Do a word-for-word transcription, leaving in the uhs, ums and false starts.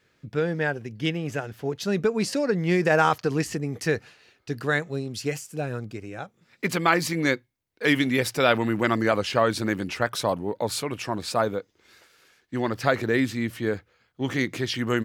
boom out of the Guineas, unfortunately. But we sort of knew that after listening to, to Grant Williams yesterday on Giddy Up. It's amazing that even yesterday when we went on the other shows and even Trackside, I was sort of trying to say that you want to take it easy if you're looking at Keshy Boom